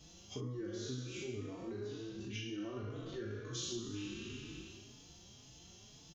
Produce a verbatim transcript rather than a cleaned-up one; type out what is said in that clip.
Première solution de la relativité générale appliquée à la cosmologie.